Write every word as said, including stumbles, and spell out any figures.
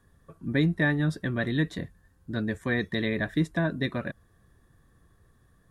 veinte años en Bariloche, donde fue telegrafista de correos.